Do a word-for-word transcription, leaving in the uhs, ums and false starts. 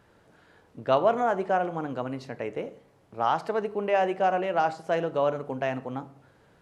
Governor అధికారాలు మనం గమనించినట్టయితే రాష్ట్రపతికి ఉండే అధికారాలే రాష్ట్ర స్థాయిలో గవర్నర్కు ఉంటాయనుకున్నాం.